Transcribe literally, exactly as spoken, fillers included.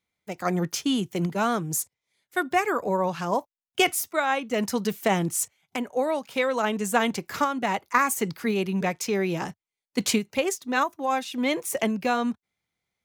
like on your teeth and gums. For better oral health, get Spry Dental Defense, an oral care line designed to combat acid-creating bacteria. The toothpaste, mouthwash, mints, and gum